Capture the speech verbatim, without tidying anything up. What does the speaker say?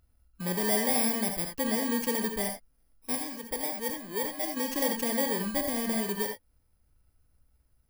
முதல்ல நான் பத்து நாள் நீச்சல் அடிப்பேன். ஆனா இப்பெல்லாம் வெறும் ஒரு நாள் நீச்சல் அடிச்சாலும் ரொம்ப டயர்ட் ஆயிடுது.